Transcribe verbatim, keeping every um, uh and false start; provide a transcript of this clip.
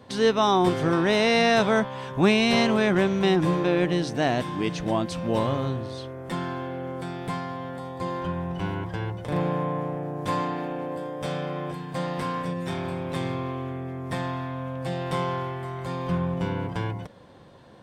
live on forever when we're remembered as that which once was.